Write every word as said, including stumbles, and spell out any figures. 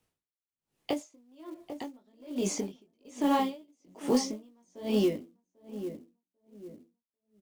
Ass-nni Ameɣlal isellek-d Isṛayil seg ufus n Imaṣriyen.